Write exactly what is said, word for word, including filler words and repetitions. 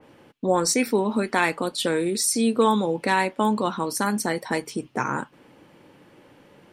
黃師傅去大角嘴詩歌舞街幫個後生仔睇跌打